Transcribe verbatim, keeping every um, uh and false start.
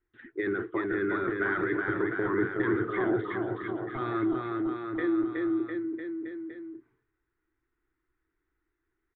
in the in, in the fabric of performance and the cost. Um, um, and, and, and, and